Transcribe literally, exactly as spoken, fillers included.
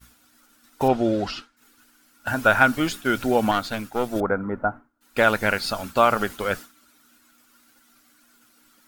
kovuus. Hän, tai hän pystyy tuomaan sen kovuuden, mitä Kälkärissä on tarvittu. Et